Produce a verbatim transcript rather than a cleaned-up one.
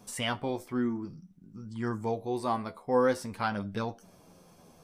sample through your vocals on the chorus and kind of built